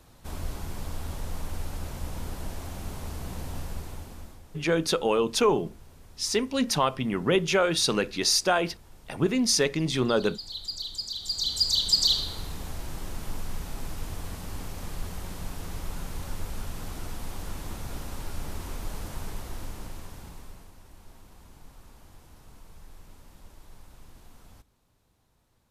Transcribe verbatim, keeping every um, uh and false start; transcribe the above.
Reggio to Oil tool. Simply type in your Reggio, select your state, and within seconds you'll know that